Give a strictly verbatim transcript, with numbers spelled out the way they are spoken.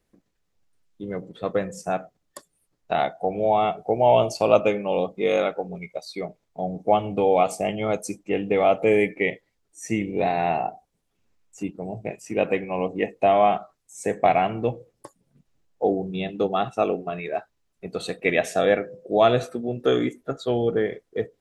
y me puse a pensar, o sea, cómo, ha- cómo avanzó la tecnología de la comunicación, aun cuando hace años existía el debate de que si la, si, ¿cómo es que? Si la tecnología estaba separando o uniendo más a la humanidad. Entonces quería saber cuál es tu punto de vista sobre esto.